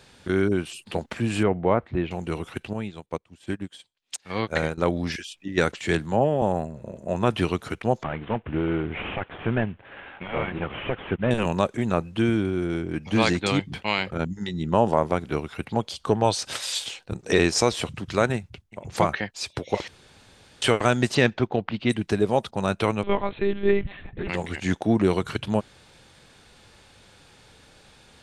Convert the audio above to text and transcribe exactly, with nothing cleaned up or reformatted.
que dans plusieurs boîtes, les gens de recrutement, ils ont pas tous ce luxe. OK. Heu, là où je suis actuellement, on on a du recrutement, par exemple, heu, chaque semaine. Ah Ça veut ouais. dire chaque semaine, on a une à deux, deux Vague de rec équipes, ouais. heu, minimum, va vagues de recrutement qui commencent et ça sur toute l'année. Enfin, OK. c'est pourquoi sur un métier un peu compliqué de télévente qu'on a un turnover assez élevé et donc OK. du coup, le recrutement